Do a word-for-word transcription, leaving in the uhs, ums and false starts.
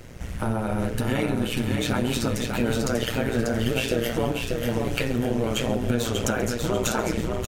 Uh, de reden dat jullie zijn is dat ik uh, een tijdje geleden naar Rusten kwam en ik ken de Monroe's al best wel een tijd.